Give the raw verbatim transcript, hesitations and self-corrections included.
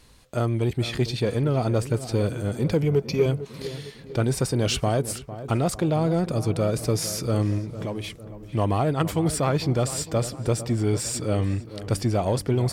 Ähm, wenn ich mich richtig erinnere an das letzte äh, Interview mit dir, dann ist das in der Schweiz anders gelagert. Also da ist das, ähm, glaube ich, normal in Anführungszeichen, dass, dass, dass, dieses, ähm, dass dieser Ausbildungs